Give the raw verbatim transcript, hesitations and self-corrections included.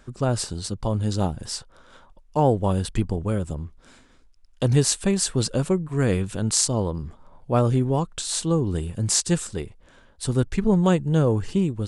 glasses upon his eyes. All wise people wear them. And his face was ever grave and solemn, while he walked slowly and stiffly, so that people might know he was